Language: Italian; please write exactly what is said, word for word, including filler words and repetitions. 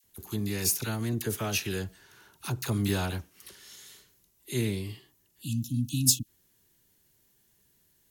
quindi è estremamente facile a cambiare. E in compenso